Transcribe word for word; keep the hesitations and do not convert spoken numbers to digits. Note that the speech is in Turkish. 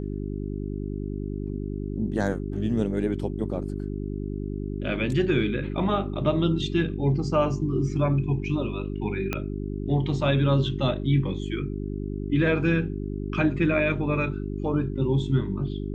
Yani bilmiyorum, öyle bir top yok artık. Ya bence de öyle. Ama adamların işte orta sahasında ısıran bir topçular var, Torreira. Orta sahayı birazcık daha iyi basıyor. İleride kaliteli ayak olarak forvetler Osimhen var.